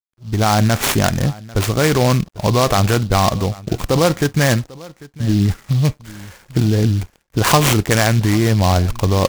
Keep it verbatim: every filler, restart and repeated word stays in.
بلا النفس يعني، بس غيرهم قضاة عن جد بيعقدوا، واختبرت الاثنين. الحظ اللي كان عندي اياه مع القضاء